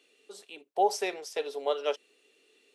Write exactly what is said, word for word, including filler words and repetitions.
E por sermos seres humanos, nós